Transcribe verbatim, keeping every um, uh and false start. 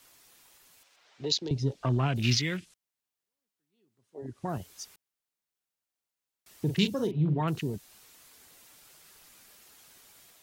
This makes it a lot easier for your clients. The people that you want to